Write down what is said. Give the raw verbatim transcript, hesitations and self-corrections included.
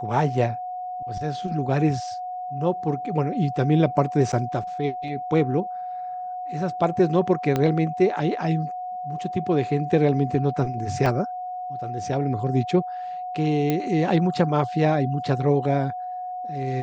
Tacubaya, o sea, esos lugares no porque, bueno, y también la parte de Santa Fe, Pueblo, esas partes no porque realmente hay, hay mucho tipo de gente realmente no tan deseada, o tan deseable, mejor dicho, que eh, hay mucha mafia, hay mucha droga, eh,